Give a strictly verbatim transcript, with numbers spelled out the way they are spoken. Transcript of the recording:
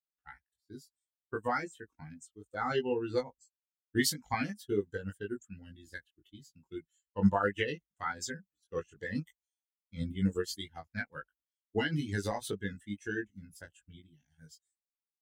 practices provides her clients with valuable results. Recent clients who have benefited from Wendy's expertise include Bombardier, Pfizer, Scotiabank, and University Health Network. Wendy has also been featured in such media as